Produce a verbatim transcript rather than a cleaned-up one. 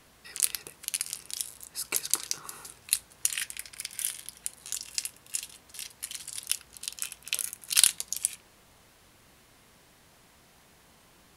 Es que después no.